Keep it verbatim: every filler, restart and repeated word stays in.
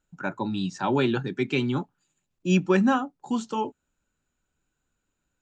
comprar con mis abuelos de pequeño. Y pues nada, justo